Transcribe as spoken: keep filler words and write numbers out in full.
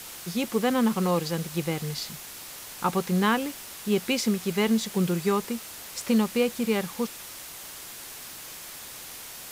γη που δεν αναγνώριζαν την κυβέρνηση. Από την άλλη, η επίσημη κυβέρνηση Κουντουριώτη, στην οποία κυριαρχούσε